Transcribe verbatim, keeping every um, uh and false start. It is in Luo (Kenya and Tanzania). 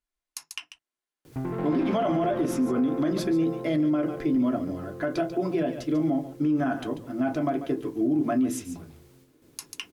Onge gimoro amora e singoni manyiso ni en mar piny moro amora kata onge ratiro mo mi ng'ato ang'ata mar ketho ouru manie singoni.